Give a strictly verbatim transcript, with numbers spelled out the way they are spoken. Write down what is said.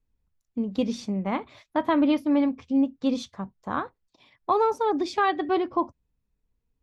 Hani girişinde. Zaten biliyorsun benim klinik giriş katta. Ondan sonra dışarıda böyle